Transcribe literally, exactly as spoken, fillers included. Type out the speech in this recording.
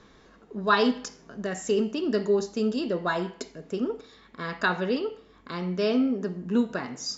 white, the same thing, the ghost thingy, the white thing uh, covering, and then the blue pants.